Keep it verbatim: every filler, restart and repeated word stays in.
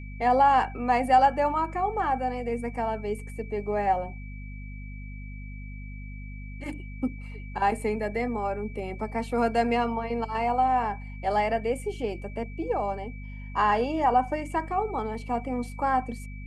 Ela, mas ela deu uma acalmada, né, desde aquela vez que você pegou ela. Ai, você ainda demora um tempo. A cachorra da minha mãe lá, ela, ela era desse jeito, até pior, né? Aí ela foi se acalmando. Acho que ela tem uns quatro,